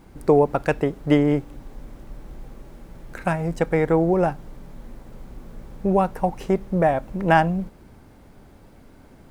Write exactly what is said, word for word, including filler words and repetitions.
ตัวปกติดีใครจะไปรู้ล่ะว่าเขาคิดแบบนั้น